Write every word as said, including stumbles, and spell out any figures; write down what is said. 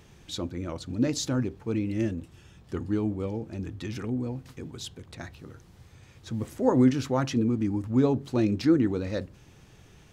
something else. When they started putting in the real Will and the digital Will, it was spectacular. So before, we were just watching the movie with Will playing Junior, where they had